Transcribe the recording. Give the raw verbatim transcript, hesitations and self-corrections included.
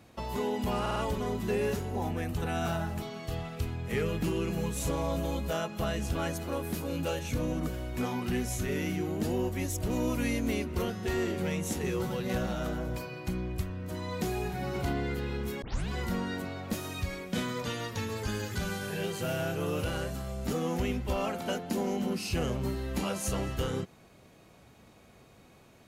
Pro mal não ter como entrar. Eu durmo o sono da paz mais profunda, juro. Não receio o obscuro e me protejo em seu olhar. Rezar, orar, não importa como chamo, mas são tantos.